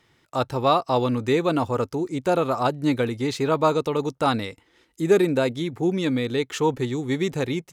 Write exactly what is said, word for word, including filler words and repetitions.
ಅಥವಾ ಅವನು ದೇವನ ಹೊರತು ಇತರರ ಆಜ್ಞೆಗಳಿಗೆ ಶಿರಬಾಗತೊಡಗುತ್ತಾನೆ ಇದರಿಂದಾಗಿ ಭೂಮಿಯ ಮೇಲೆ ಕ್ಷೋಭೆಯು ವಿವಿಧ ರೀತಿಯಲ್ಲಿ